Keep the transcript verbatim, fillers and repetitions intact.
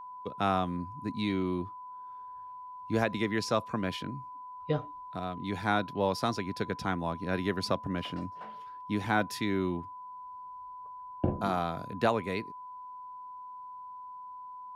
um, that you you had to give yourself permission. Yeah. Um, you had, well, it sounds like you took a time log. You had to give yourself permission. You had to uh, delegate.